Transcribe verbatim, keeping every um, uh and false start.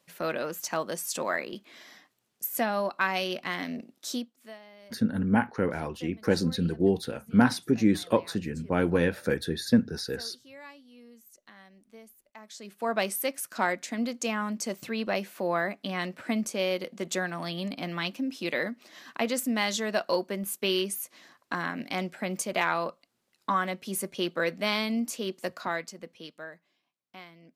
photos tell the story. So I um, keep the... and macroalgae present in the water mass produce oxygen by way of photosynthesis. So here I used um, this actually four by six card, trimmed it down to three by four, and printed the journaling in my computer. I just measure the open space um, and print it out on a piece of paper, then tape the card to the paper and